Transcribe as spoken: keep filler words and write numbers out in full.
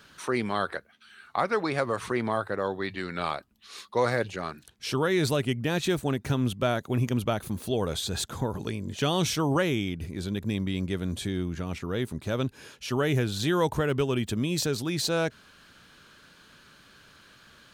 free market. Either we have a free market or we do not. Go ahead, John. Charade is like Ignatieff when it comes back when he comes back from Florida, says Coraline. Jean Charade is a nickname being given to Jean Charade from Kevin. Charade has zero credibility to me, says Lisa.